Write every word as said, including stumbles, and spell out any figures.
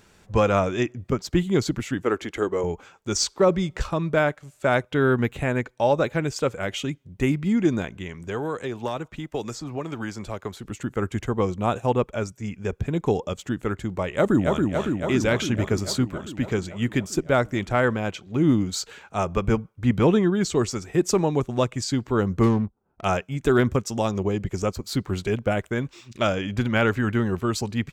But uh, it, but speaking of Super Street Fighter two Turbo, the scrubby comeback factor mechanic, all that kind of stuff actually debuted in that game. There were a lot of people, and this is one of the reasons how come Super Street Fighter two Turbo is not held up as the, the pinnacle of Street Fighter two by everyone, everyone, everyone is actually everyone, because of everyone, Supers. Because you could sit back the entire match, lose, uh, but be, be building your resources, hit someone with a lucky super, and boom, Uh, eat their inputs along the way, because that's what supers did back then. Uh, it didn't matter if you were doing reversal D P